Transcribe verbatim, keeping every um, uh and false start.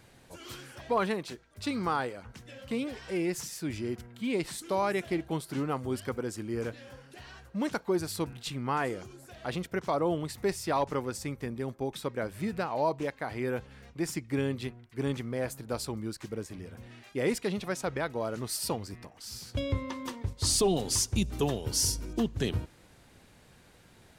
Bom, gente, Tim Maia. Quem é esse sujeito? Que história que ele construiu na música brasileira? Muita coisa sobre Tim Maia. A gente preparou um especial para você entender um pouco sobre a vida, a obra e a carreira desse grande, grande mestre da soul music brasileira. E é isso que a gente vai saber agora no Sons e Tons. Sons e Tons. O tempo.